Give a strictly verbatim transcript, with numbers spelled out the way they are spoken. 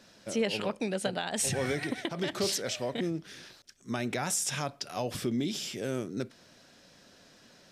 Sie erschrocken, aber, dass er da ist. Aber wirklich, habe mich kurz erschrocken. Mein Gast hat auch für mich äh, eine